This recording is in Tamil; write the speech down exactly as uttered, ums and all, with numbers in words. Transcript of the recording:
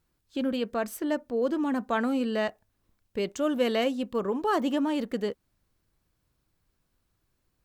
என்னுடைய பர்சுல போதுமான பணம் இல்ல. பெட்ரோல் விலை இப்போ ரொம்ப அதிகமா இருக்குது.